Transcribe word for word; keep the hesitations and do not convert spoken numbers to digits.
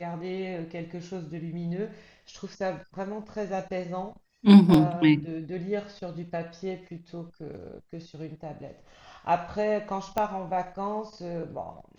regarder euh, quelque chose de lumineux. Je trouve ça vraiment très apaisant Mhm, euh, oui. de, de lire sur du papier plutôt que, que sur une tablette. Après, quand je pars en vacances, euh, bon,